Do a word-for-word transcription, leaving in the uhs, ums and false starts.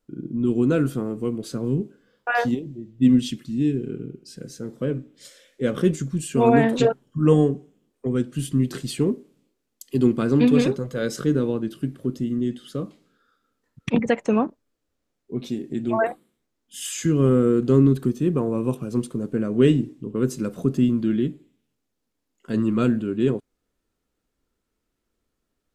euh, neuronale, enfin, voilà, mon cerveau, qui est démultiplié, euh, c'est assez incroyable. Et après, du coup, sur un Ouais, autre j'avoue. plan, on va être plus nutrition. Et donc, par exemple, toi, ça Mhm, t'intéresserait d'avoir des trucs protéinés, tout ça. exactement. Ok, et donc, Ouais. sur, euh, d'un autre côté, bah, on va avoir par exemple ce qu'on appelle la whey. Donc, en fait, c'est de la protéine de lait, animale de lait.